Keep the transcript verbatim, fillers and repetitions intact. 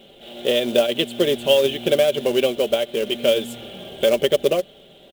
and uh, it gets pretty tall, as you can imagine, but we don't go back there because they don't pick up the duck.